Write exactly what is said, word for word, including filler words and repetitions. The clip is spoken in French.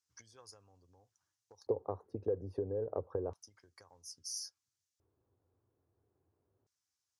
Plusieurs amendements portant article additionnel après l'article quarante-six.